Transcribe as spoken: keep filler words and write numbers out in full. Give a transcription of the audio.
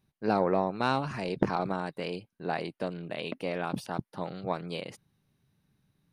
流浪貓喺跑馬地禮頓里嘅垃圾桶搵野食